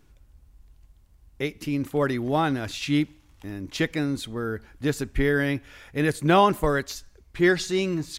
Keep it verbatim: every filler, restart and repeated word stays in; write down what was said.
eighteen forty-one, uh, sheep and chickens were disappearing, and it's known for its piercing